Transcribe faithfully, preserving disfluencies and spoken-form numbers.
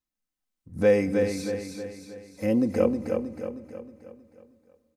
Vegas, and the GOAT.